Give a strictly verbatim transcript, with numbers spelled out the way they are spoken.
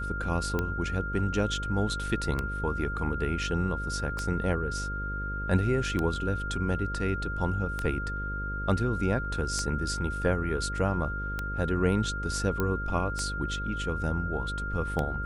the castle which had been judged most fitting for the accommodation of the Saxon heiress, and here she was left to meditate upon her fate until the actors in this nefarious drama had arranged the several parts which each of them was to perform.